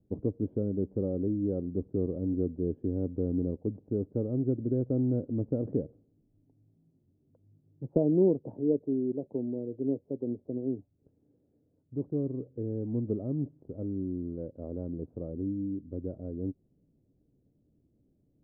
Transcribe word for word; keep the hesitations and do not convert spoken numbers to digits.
مختص بالشأن الإسرائيلي الدكتور أمجد شهاب من القدس. أستاذ أمجد، بداية مساء الخير. مساء النور، تحياتي لكم ولجميع السادة المستمعين. دكتور، منذ الأمس الإعلام الإسرائيلي بدأ ينشر